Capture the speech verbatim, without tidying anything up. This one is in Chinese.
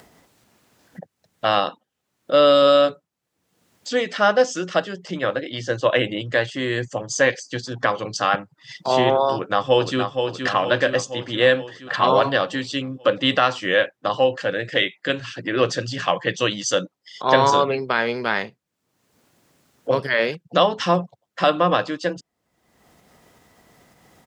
啊，呃，所以他那时他就听了那个医生说，哎，你应该去 Form Six，就是高中三去读，哦然后就考那个 S D P M，考完哦了就进本地大学，然后可能可以更如果成绩好可以做医生这样哦，子。明白明白哦，，OK，然后他他妈妈就这样